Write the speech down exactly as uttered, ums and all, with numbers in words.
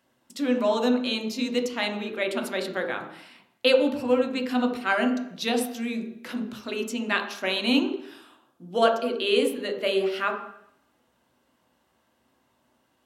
to enroll them into the ten-week Great Transformation Program. It will probably become apparent just through completing that training what it is that they have